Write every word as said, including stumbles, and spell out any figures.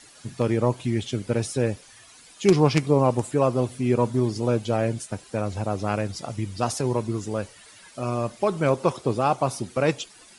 ktorý roky ešte v drese či už Washington alebo Philadelphia robil zle Giants, tak teraz hrá za Rams, aby im zase urobil zle. Uh, poďme od tohto zápasu preč.